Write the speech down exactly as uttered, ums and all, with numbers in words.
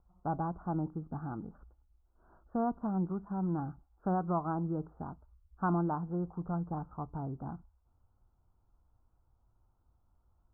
و بعد همه چیز به هم ریخت. شاید چند روز هم نه، شاید واقعا یک شب، همان لحظه کوتاهی که از خواب پریدم.